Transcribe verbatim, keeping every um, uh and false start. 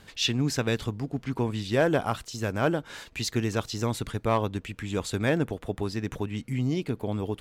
Chez nous, ça va être beaucoup plus convivial, artisanal, puisque les artisans se préparent depuis plusieurs semaines pour proposer des produits uniques qu'on ne retrouve